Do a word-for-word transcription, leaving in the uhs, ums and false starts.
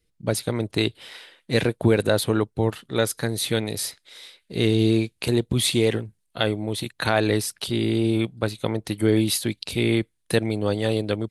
Básicamente eh, recuerda solo por las canciones eh, que le pusieron. Hay musicales que básicamente yo he visto y que termino añadiendo a mi